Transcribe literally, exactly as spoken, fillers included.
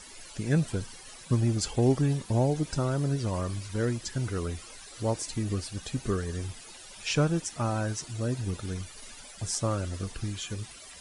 The infant, whom he was holding all the time in his arms very tenderly, whilst he was vituperating, shut its eyes languidly, a sign of repletion.